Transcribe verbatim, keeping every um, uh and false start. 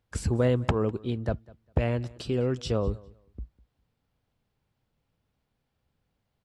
Swanberg in the band Killer Joe.